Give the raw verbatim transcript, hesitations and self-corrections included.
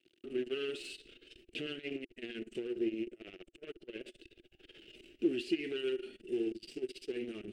reverse turning, and for the uh, forklift, the receiver is this thing on